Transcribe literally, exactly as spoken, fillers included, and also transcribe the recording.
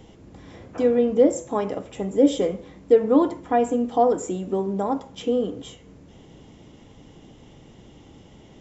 during this point of transition the road pricing policy will not change